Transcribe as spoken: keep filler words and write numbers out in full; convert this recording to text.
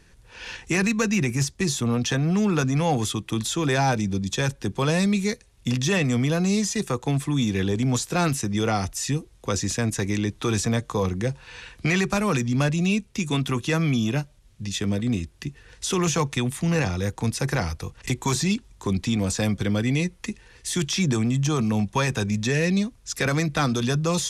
e a ribadire che spesso non c'è nulla di nuovo sotto il sole arido di certe polemiche, il genio milanese fa confluire le rimostranze di Orazio, quasi senza che il lettore se ne accorga, nelle parole di Marinetti contro chi ammira, dice Marinetti, solo ciò che un funerale ha consacrato. E così, continua sempre Marinetti, si uccide ogni giorno un poeta di genio, scaraventandogli addosso